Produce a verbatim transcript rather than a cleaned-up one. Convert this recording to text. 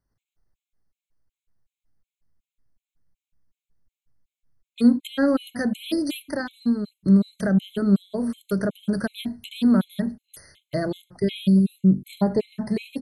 Então, eu acabei de entrar num, num trabalho novo, estou trabalhando com a minha prima, né? Ela tem, ela tem uma clínica